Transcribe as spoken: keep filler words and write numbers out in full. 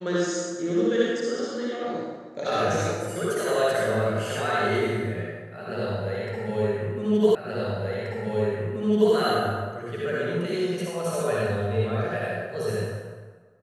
Mas eu não vejo ele seleção nenhuma, não. Eu acho que Ah, ele se, se for de calote agora pra chamar ele, velho. Ah, não, daí acabou ele. Não mudou. Ah, não, daí acabou ele. Não mudou nada. Porque pra mim não tem, tem salvação mais, não. O Neymar já era. Aposenta.